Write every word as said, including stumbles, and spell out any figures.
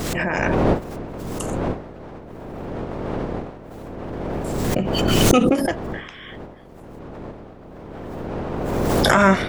Ajá. Ah.